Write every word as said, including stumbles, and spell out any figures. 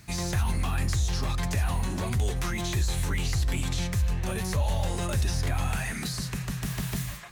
Sound minds struck down, Rumble preaches free speech, but it's all a disguise.